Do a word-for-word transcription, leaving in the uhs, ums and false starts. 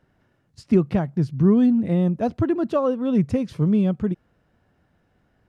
Steel Cactus Brewing, and that's pretty much all it really takes for me. I'm pretty